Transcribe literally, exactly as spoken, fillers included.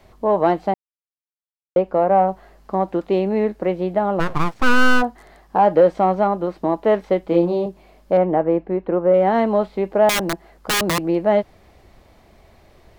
Au vingt-cinq décora, quand tout ému le président l'embrassa. À deux cents ans, doucement elle s'éteignit. Elle n'avait pu trouver un mot suprême comme il lui vint.